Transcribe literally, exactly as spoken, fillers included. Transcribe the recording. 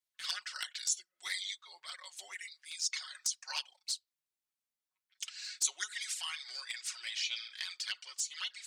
contract is the way you go about avoiding these kinds of problems. So where can you find more information and templates? You might be